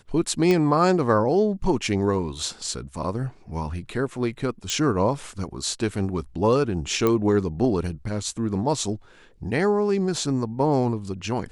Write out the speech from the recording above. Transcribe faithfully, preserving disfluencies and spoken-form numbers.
"Puts me in mind of our old poaching rows," said Father, while he carefully cut the shirt off that was stiffened with blood and showed where the bullet had passed through the muscle, narrowly missing the bone of the joint.